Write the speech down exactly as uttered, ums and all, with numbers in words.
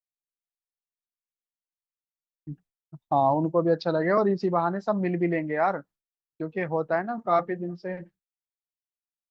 हाँ उनको भी अच्छा लगेगा और इसी बहाने सब मिल भी लेंगे यार, क्योंकि होता है ना काफी दिन से।